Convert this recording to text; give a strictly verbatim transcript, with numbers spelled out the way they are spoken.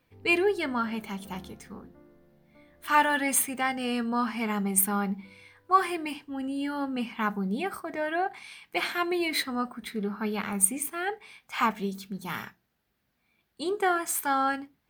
به روی ماه تک تکتون. فرا رسیدن ماه رمضان، ماه مهمونی و مهربونی خدا رو به همه شما کوچولوهای عزیزم تبریک میگم. این داستان